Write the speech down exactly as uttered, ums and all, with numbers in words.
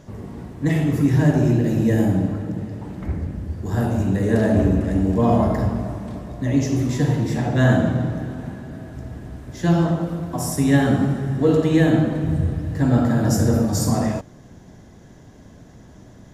نحن في هذه الأيام وهذه الليالي المباركة نعيش في شهر شعبان، شهر الصيام والقيام كما كان سلفنا الصالح.